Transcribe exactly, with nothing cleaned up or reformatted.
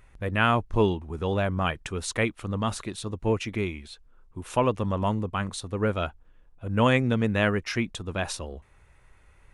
They now pulled with all their might to escape from the muskets of the Portuguese, who followed them along the banks of the river, annoying them in their retreat to the vessel.